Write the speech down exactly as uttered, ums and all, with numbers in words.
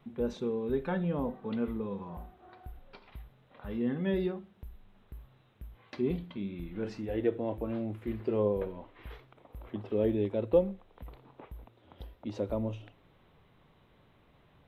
un pedazo de caño, ponerlo ahí en el medio, ¿sí? Y ver si ahí le podemos poner un filtro filtro de aire de cartón y sacamos